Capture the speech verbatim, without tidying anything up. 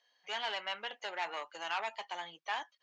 a l'element vertebrador que donava catalanitat